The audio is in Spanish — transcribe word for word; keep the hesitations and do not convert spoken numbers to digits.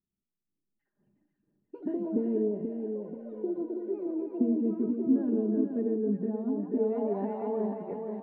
En serio. Nosotros tenemos una Sí, sí, sí. No, no, no, pero en un trabajo sí deberías como decir.